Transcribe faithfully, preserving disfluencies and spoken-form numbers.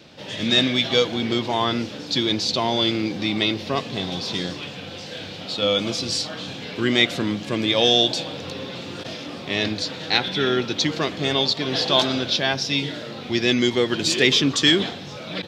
And then we go, we move on to installing the main front panels here. So, and this is a remake from, from the old. And after the two front panels get installed in the chassis, we then move over to Station two.